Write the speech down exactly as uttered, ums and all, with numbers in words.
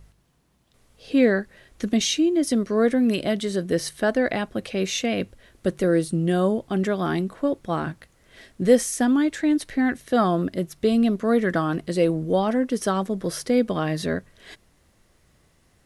Here, the machine is embroidering the edges of this feather applique shape, but there is no underlying quilt block. This semi-transparent film it's being embroidered on is a water-dissolvable stabilizer,